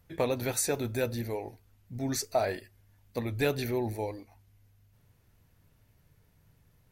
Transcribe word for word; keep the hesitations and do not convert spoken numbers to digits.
par l'adversaire de Daredevil, Bullseye, dans le Daredevil vol.